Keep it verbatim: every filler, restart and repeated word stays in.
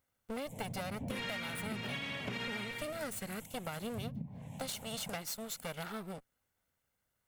میں تجارتی تنازع کے ممکنہ اثرات کے بارے میں تشویش محسوس کر رہا ہوں۔